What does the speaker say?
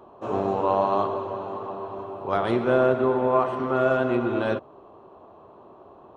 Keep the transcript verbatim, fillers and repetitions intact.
وعباد الرحمن الذين